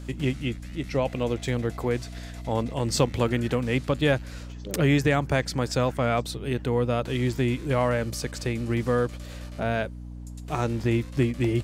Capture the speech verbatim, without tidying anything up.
you, you, you drop another two hundred quid on, on some plugin you don't need. But yeah, I use the Ampex myself. I absolutely adore that. I use the, the R M sixteen reverb uh, and the, the, the